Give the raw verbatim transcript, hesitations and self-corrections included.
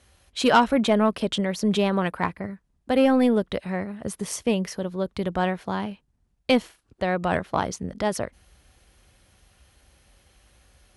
She offered General Kitchener some jam on a cracker, but he only looked at her as the Sphinx would have looked at a butterfly, if there are butterflies in the desert.